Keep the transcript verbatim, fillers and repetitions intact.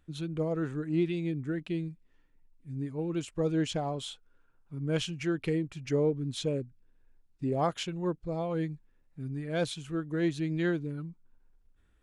Sons and daughters were eating and drinking in the oldest brother's house, a messenger came to Job and said, "The oxen were plowing and the asses were grazing near them,